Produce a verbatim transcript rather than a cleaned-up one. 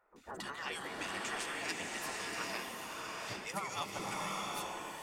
Hiring managers are having difficulty. If you have